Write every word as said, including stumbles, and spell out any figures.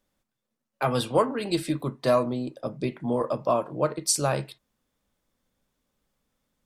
I was wondering if you could tell me a bit more about what it's like.